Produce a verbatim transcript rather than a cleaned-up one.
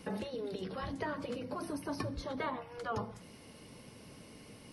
Bimbi, guardate che cosa sta succedendo!